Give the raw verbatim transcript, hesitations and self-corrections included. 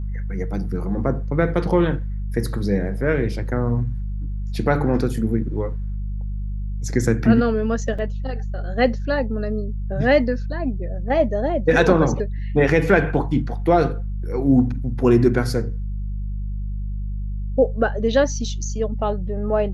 Il n'y a, a pas de, vraiment pas de, pas, pas de problème. Faites ce que vous avez à faire et chacun. Je sais pas comment toi tu le vois. Est-ce que ça te plaît? Ah non, mais moi c'est red flag, ça. Red flag, mon ami. Red flag. Red, red. Mais attends, non. Que... Mais red flag pour qui? Pour toi ou pour les deux personnes? Bon, bah déjà, si, je, si on parle de moi et